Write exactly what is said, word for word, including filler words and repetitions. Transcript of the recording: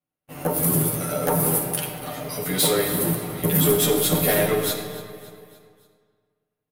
Obviously, he does all sorts of candles.